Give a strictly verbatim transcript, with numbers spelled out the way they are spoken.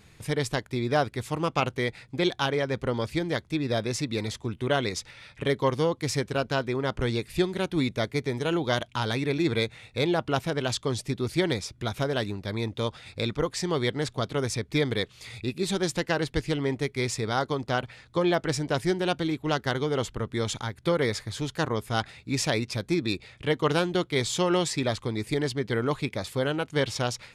hacer esta actividad que forma parte del área de promoción de actividades y bienes culturales. Recordó que se trata de una proyección gratuita que tendrá lugar al aire libre en la Plaza de las Constituciones, plaza del Ayuntamiento, el próximo viernes cuatro de septiembre, y quiso destacar especialmente que se va a contar con la presentación de la película a cargo de los propios actores Jesús Carroza y Said Chatibi, recordando que solo si las condiciones meteorológicas fueran adversas